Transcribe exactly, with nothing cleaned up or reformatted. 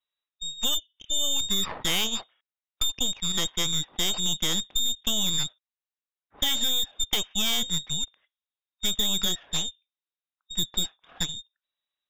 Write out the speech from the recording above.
beaucoup de choses, quand on la fameuse modèle monotone. Sagesse parfois de doute, d'interrogation, de questions,